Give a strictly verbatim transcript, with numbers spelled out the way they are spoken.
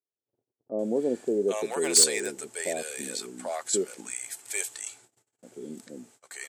Um, we're going to say that, um, the, we're beta say that the beta is approximately fifty. Okay, and, and okay,